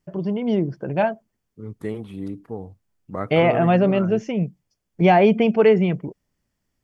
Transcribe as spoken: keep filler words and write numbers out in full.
pros inimigos, tá ligado? Entendi, pô. É, é Bacana mais ou menos demais. assim. E aí tem, por exemplo,